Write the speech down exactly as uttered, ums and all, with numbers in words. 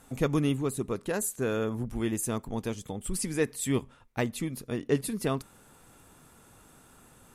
Donc abonnez-vous à ce podcast. Euh, vous pouvez laisser un commentaire juste en dessous. Si vous êtes sur iTunes, euh, iTunes, c'est un